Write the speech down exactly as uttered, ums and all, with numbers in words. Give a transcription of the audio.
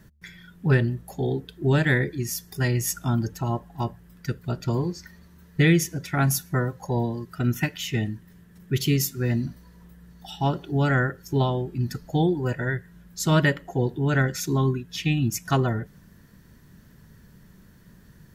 When cold water is placed on the top of the bottles, there is a transfer called convection, which is when hot water flows into cold water so that cold water slowly changes color.